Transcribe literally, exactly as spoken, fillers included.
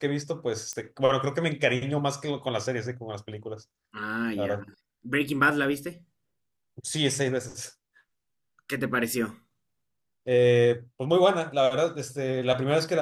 que he visto, pues, este, bueno, creo que me encariño más que con las series, ¿eh? Con las películas, Ah, la ya. verdad. Breaking Bad, ¿la viste? Sí, seis veces. ¿Qué te pareció? Eh, pues muy buena, la verdad, este, la primera vez que la